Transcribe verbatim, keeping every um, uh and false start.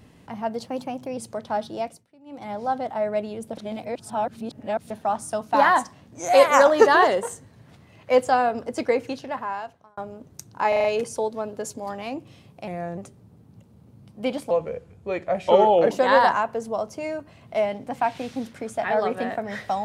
I have the twenty twenty-three Sportage E X Premium, and I love it. I already use the defrost so fast. Yeah, yeah. It really does. It's um, it's a great feature to have. Um, I sold one this morning, and they just love it. Like I showed, oh, I showed yeah. her the app as well too, and the fact that you can preset I everything from your phone.